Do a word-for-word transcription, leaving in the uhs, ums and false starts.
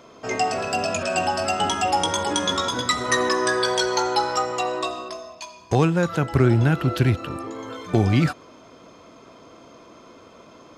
Όλα τα πρωινά του Τρίτου. Ο ήχος